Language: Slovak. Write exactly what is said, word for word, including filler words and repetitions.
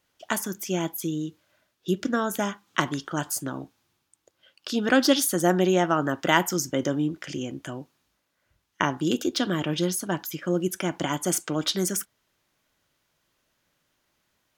asociácií, hypnóza a výklad snov. Kým Rogers sa zameriaval na prácu s vedomím klientov. A viete, čo má Rogersova psychologická práca spoločné so